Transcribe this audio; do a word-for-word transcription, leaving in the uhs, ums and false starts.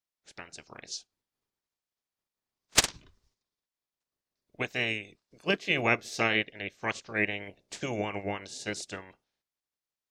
expensive race. With a glitchy website and a frustrating two one one system,